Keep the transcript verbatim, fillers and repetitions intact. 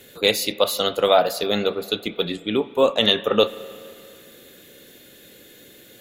che essi possono trovare seguendo questo tipo di sviluppo è nel prodotto